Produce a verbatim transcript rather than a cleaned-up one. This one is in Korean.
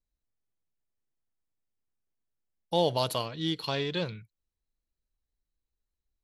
어, 맞아. 이 과일은